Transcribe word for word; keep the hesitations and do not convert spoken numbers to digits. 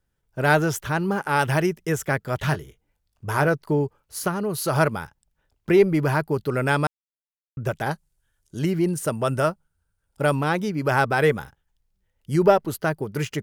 राजस्थानमा आधारित यसका कथाले भारतको सानो सहरमा प्रेम विवाहको तुलनामा दता, लिभ इन सम्बन्ध र मागी विवाहबारेमा युवा पुस्ताको दृष्टि